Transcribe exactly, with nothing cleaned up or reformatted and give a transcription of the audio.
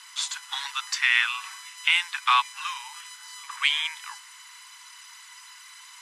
on the tail end are blue, green,